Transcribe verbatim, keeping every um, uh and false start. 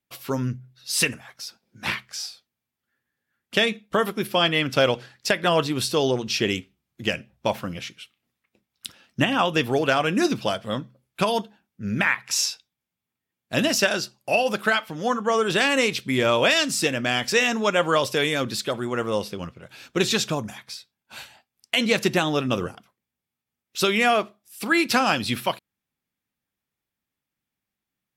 from Cinemax Max. Okay, perfectly fine name and title. Technology was still a little shitty. Again, buffering issues. Now they've rolled out a new platform called Max. And this has all the crap from Warner Brothers and H B O and Cinemax and whatever else they, you know, Discovery, whatever else they want to put there. But it's just called Max. And you have to download another app. So, you know, three times you fucking